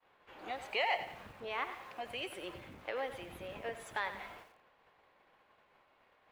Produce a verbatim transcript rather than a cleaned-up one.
It was good. Yeah? It was easy. It was easy. It was fun.